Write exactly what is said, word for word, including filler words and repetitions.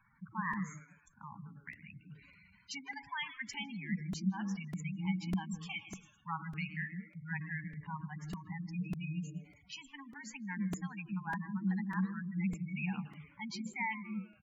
class. Oh, really? She's been a client for ten years, and she loves dancing, and she loves kids. Robert Baker, director of the complex, told M T V News. She's been immersing in our facility for the last month and a half for the next video, and she said,